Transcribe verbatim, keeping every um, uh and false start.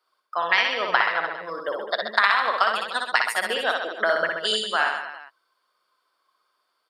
Còn nếu như bạn là một người đủ tỉnh táo và có nhận thức, bạn sẽ biết là cuộc đời bình yên và